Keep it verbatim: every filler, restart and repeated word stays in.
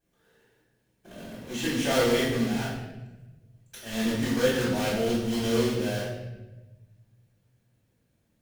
We shouldn't shy away from that. And if you've read your Bible, you know that